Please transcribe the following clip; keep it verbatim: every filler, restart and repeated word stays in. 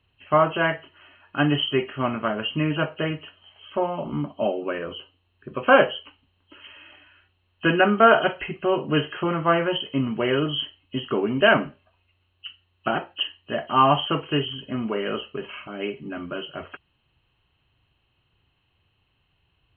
project and your state coronavirus news update from All Wales People First. The number of people with coronavirus in Wales is going down, but there are subplaces in Wales with high numbers of